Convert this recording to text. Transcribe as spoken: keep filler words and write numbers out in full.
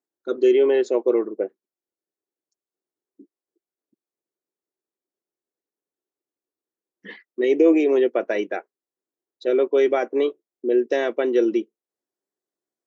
कब दे रही हो मेरे सौ करोड़ रुपए? नहीं दोगी, मुझे पता ही था। चलो कोई बात नहीं, मिलते हैं अपन जल्दी।